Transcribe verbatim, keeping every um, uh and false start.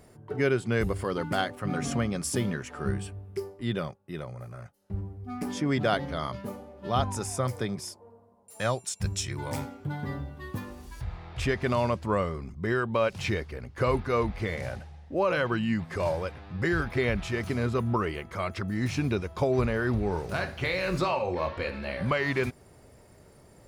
Good as new before they're back from their swinging seniors cruise. You don't, you don't want to know. Chewy dot com. Lots of somethings else to chew on. Chicken on a throne, beer butt chicken, cocoa can, whatever you call it, beer can chicken is a brilliant contribution to the culinary world. That can's all up in there. Made in